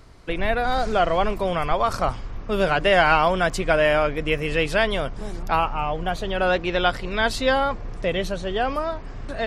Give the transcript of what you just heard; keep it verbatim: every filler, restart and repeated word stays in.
La la robaron con una navaja. Pues fíjate, a una chica de dieciséis años, bueno. a, a una señora de aquí de la gimnasia, Teresa se llama.